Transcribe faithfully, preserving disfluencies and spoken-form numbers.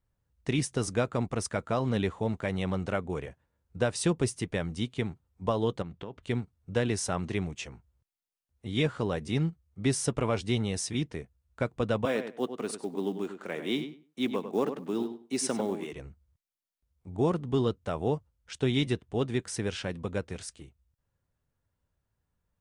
Триста с гаком проскакал на лихом коне Мандрагоре, да все по степям диким, болотам топким, да лесам дремучим. Ехал один, без сопровождения свиты, как подобает отпрыску голубых кровей, ибо горд был и самоуверен. Горд был от того, что едет подвиг совершать богатырский.